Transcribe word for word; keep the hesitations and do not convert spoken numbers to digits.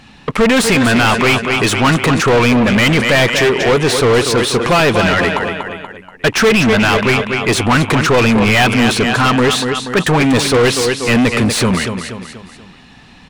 A producing monopoly is one controlling the manufacture or the source of supply of an article. A trading monopoly is one controlling the avenues of commerce between the source and the consumer.